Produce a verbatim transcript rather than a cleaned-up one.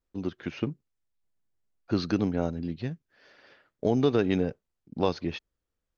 yıldır küsüm. Kızgınım yani lige. Onda da yine vazgeçtim.